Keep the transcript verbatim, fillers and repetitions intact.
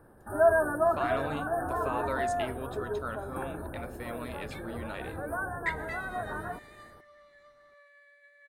Finally, the father is able to return home and the family is reunited.